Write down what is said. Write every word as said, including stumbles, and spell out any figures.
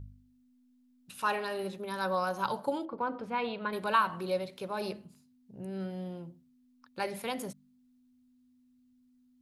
fare una determinata cosa o comunque quanto sei manipolabile, perché poi mm, la differenza è